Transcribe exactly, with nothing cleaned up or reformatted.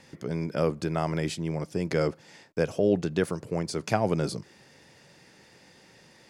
and of denomination you want to think of that hold to different points of Calvinism.